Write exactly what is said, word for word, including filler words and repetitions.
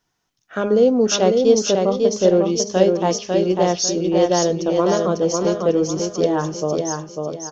حمله موشکی سپاه تروریست‌های تکفیری در سوریه در انتقام حادثه تروریستی اهواز